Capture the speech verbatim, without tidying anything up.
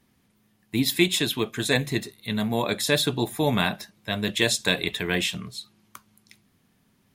These features were presented in a more accessible format than the Jester iterations.